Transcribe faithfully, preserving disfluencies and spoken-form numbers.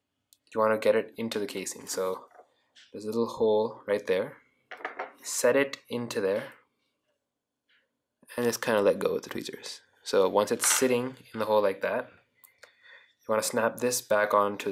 you want to get it into the casing. So there's a little hole right there. Set it into there and just kind of let go with the tweezers. So once it's sitting in the hole like that, you want to snap this back onto